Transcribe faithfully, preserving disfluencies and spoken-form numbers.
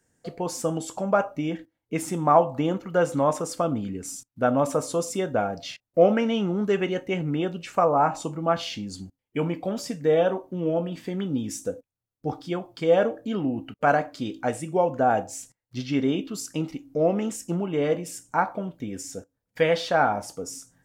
que possamos combater esse mal dentro das nossas famílias, da nossa sociedade. Homem nenhum deveria ter medo de falar sobre o machismo. Eu me considero um homem feminista, porque eu quero e luto para que as igualdades de direitos entre homens e mulheres aconteça. Fecha aspas.